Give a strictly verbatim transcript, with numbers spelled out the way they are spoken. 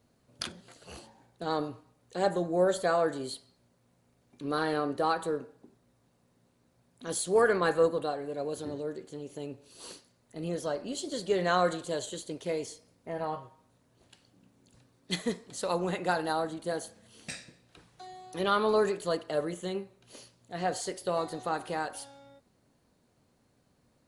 Um, I have the worst allergies. My um, doctor, I swore to my vocal doctor that I wasn't allergic to anything. And he was like, you should just get an allergy test just in case. And um, so I went and got an allergy test. And I'm allergic to like everything. I have six dogs and five cats.